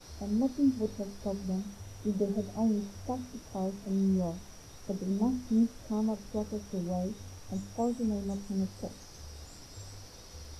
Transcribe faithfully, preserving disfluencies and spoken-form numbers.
and nothing would have stopped them if they had only stuck to cars in New York, but they must needs come up blockers away and forge an name upon a check.